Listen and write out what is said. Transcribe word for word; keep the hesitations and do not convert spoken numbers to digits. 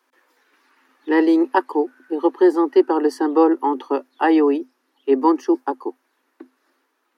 La ligne Akko est représentée par le symbole entre Aioi et Bonshu Akko.